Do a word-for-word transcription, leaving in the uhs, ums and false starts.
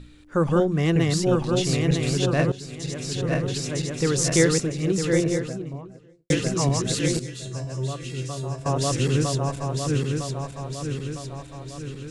Her whole manner seemed to change for the better. There was scarcely any trace of